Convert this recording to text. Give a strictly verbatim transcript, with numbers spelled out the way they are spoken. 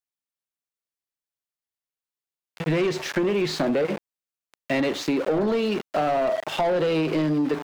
Today is Trinity Sunday, and it's the only uh, holiday in the